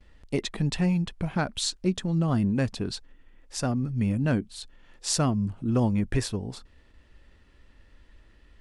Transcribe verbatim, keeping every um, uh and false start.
It contained perhaps eight or nine letters, some mere notes, some long epistles.